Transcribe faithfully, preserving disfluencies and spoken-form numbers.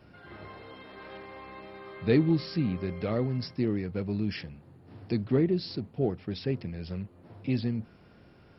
They will see that Darwin's theory of evolution, the greatest support for Satanism, is in